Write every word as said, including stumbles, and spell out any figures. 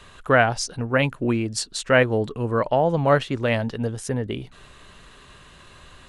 grass and rank weeds straggled over all the marshy land in the vicinity.